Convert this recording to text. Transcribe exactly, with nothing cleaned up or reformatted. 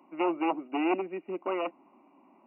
vê os erros deles e se reconhece